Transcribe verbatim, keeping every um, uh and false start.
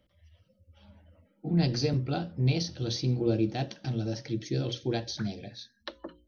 Un exemple n'és la singularitat en la descripció dels forats negres.